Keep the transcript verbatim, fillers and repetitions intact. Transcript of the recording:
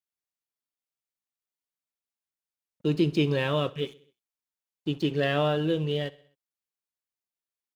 คือจริงๆแล้วอะเพจจริงๆแล้วอะเรื่องเนี้ย